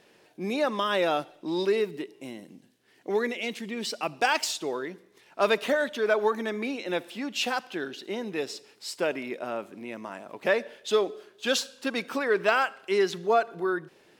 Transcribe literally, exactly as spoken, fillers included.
Nehemiah lived in. And we're going to introduce a backstory of a character that we're going to meet in a few chapters in this study of Nehemiah, okay? So just to be clear, that is what we're